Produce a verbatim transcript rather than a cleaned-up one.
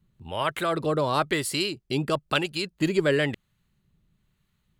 మాట్లాడుకోవడం ఆపేసి ఇంక పనికి తిరిగి వెళ్ళండి!